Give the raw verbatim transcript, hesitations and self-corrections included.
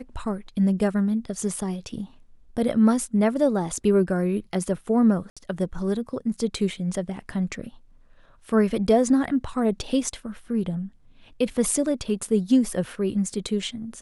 part in the government of society, but it must nevertheless be regarded as the foremost of the political institutions of that country. For if it does not impart a taste for freedom, it facilitates the use of free institutions.